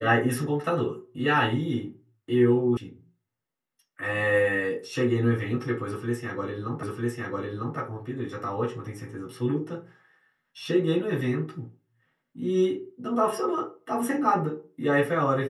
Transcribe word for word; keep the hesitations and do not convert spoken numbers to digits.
Ah, isso no computador. E aí, eu é, cheguei no evento, depois eu falei assim, agora ele não tá, eu falei assim, agora ele não tá corrompido, ele já tá ótimo, eu tenho certeza absoluta. Cheguei no evento e não tava funcionando, tava sem nada. E aí foi a hora